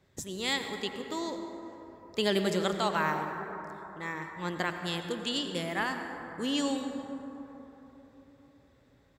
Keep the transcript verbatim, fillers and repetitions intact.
Aslinya utiku tuh tinggal di Mojokerto kan. Nah, ngontraknya itu di daerah Wiyung.